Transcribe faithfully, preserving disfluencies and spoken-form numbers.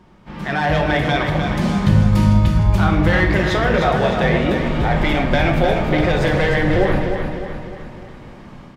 And I help make Beneful. I'm very concerned about what they eat. I feed them Beneful because they're very important.